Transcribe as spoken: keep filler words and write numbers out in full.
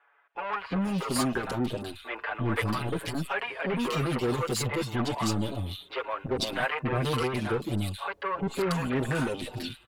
ᱤᱧ ᱥᱩᱢᱩᱝ ᱫᱚ ᱵᱟᱝ ᱠᱟᱱᱟ, ᱢᱮᱱᱠᱷᱟᱱ ᱚᱸᱰᱮ ᱠᱷᱟᱱ ᱟᱹᱰᱤ ᱟᱹᱰᱤ ᱜᱚᱲᱚ ᱥᱚᱯᱚᱦᱚᱫ ᱡᱤᱱᱤᱥ ᱧᱟᱢᱚᱜᱼᱟ᱾ ᱡᱮᱢᱚᱱ ᱫᱟᱨᱮ ᱫᱚ ᱤᱧ ᱦᱚᱭᱛᱳ ᱞᱟᱹᱲᱦᱟᱹᱭ ᱞᱮᱱᱠᱷᱟᱱ